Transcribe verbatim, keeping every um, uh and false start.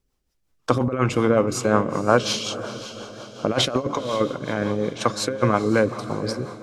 تاخد بالها من شغلها، بس هي ملهاش ملهاش علاقة يعني شخصية مع الولاد، فاهم قصدي؟